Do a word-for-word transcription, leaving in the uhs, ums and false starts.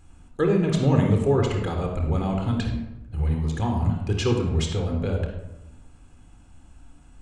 Early next morning, the forester got up and went out hunting, and when he was gone, the children were still in bed.